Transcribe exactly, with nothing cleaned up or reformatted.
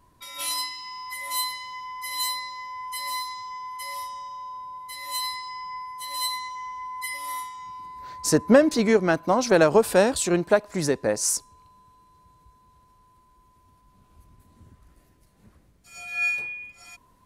Cette même figure maintenant, je vais la refaire sur une plaque plus épaisse.